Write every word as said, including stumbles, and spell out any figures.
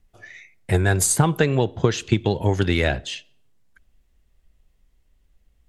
and then something will push people over the edge.